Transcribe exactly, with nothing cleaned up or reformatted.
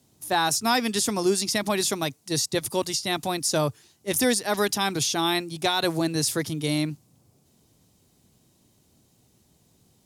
fast. Not even just from a losing standpoint, just from like just difficulty standpoint. So if there's ever a time to shine, you got to win this freaking game.